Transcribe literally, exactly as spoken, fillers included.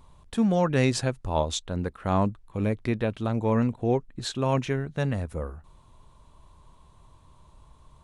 Two more days have passed, and the crowd collected at Llangorren Court is larger than ever.